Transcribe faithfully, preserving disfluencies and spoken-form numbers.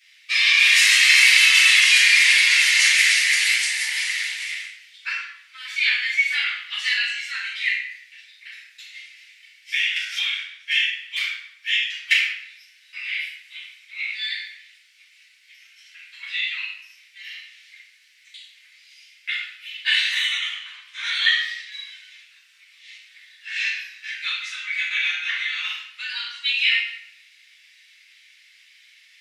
Masih ada sisa loh. Masih ada sisa dikit. Big boy, big boy, big boy. Masih hijau. Gak bisa berkata-kata ya. Aku pikir